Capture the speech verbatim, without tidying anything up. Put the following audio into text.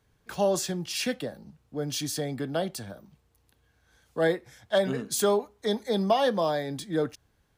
calls him chicken when she's saying goodnight to him. Right? And mm. so in, in my mind, you know,